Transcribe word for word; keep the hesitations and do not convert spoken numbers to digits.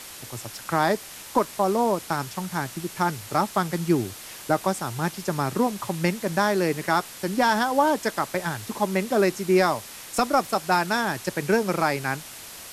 กด ซับสไครบ์ กด ฟอลโล่ ตามช่องทางที่ทุกท่านรับฟังกันอยู่แล้วก็สามารถที่จะมาร่วมคอมเมนต์กันได้เลยนะครับสัญญาฮะว่าจะกลับไปอ่านทุกคอมเมนต์กันเลยทีเดียวสำหรับสัปดาห์หน้าจะเป็นเรื่องอะไรนั้น